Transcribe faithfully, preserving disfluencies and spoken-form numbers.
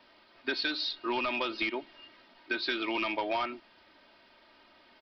This is row number zero. This is row number one.